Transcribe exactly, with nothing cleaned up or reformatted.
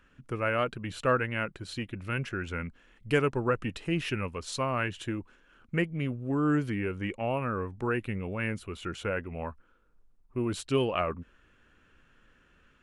that I ought to be starting out to seek adventures and get up a reputation of a size to make me worthy of the honor of breaking a lance with Sir Sagamore, who is still out